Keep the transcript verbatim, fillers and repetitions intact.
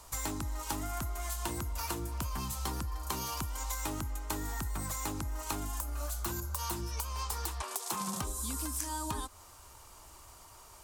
You can tell when